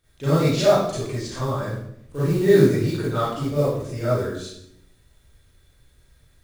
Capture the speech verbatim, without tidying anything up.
Johnny Chuck took his time, for he knew that he could not keep up with the others.